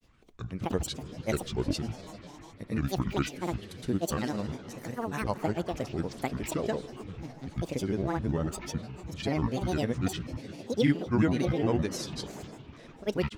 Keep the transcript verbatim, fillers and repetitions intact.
You really know this. Which